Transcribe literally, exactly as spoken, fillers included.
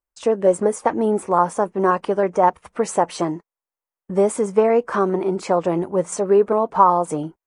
Strabismus, that means loss of binocular depth perception. This is very common in children with cerebral palsy.